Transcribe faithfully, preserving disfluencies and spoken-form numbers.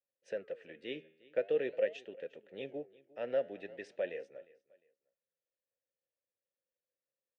Центов людей, которые прочтут эту книгу, она будет бесполезна.